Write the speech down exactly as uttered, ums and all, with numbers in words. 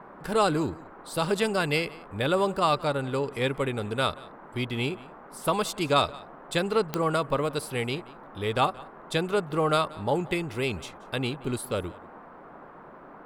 శిఖరాలు సహజంగానే నెలవంక ఆకారంలో ఏర్పడినందున వీటిని సమష్టిగా చంద్రద్రోణ పర్వతశ్రేణి లేదా చంద్రద్రోణ మౌంటేన్ రేంజ్ అని పిలుస్తారు.